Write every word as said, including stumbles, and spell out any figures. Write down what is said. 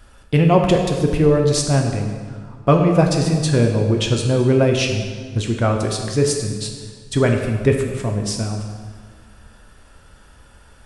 In an object of the pure understanding, only that is internal which has no relation, as regards its existence, to anything different from itself.